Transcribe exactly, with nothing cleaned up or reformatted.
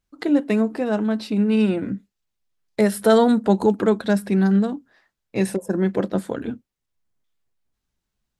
Que le tengo que dar machín y he estado un poco procrastinando es hacer mi portafolio.